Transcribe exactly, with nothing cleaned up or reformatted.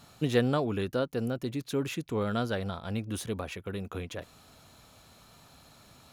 जेन्ना उलयता तेन्ना तेची चडशी तुळा जायना आनीक दुसरे भाशेकडेन खंयच्याय.